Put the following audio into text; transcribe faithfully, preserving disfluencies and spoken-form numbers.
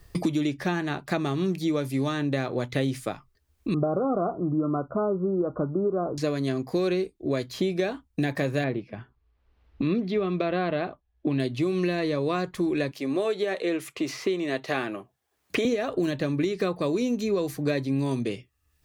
kujulikana kama mji wa viwanda wa taifa. Mbarara ndiyo makazi ya kabila za Wanyankore, Wachiga na kadhalika. Mji wa Mbarara una jumla ya watu laki moja elfu tisini na tano. Pia unatambulika kwa wingi wa ufugaji ng'ombe.